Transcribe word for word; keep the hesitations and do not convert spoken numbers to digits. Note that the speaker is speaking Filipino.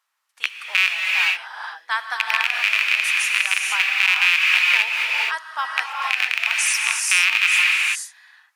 Tick o metal. Tatanggalin ang iyong nasisirang palungan ito at papalitan ng mas mas